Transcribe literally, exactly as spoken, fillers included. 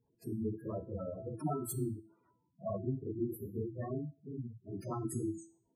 to look like uh, they're trying to uh, reproduce a big bang, mm-hmm. and trying to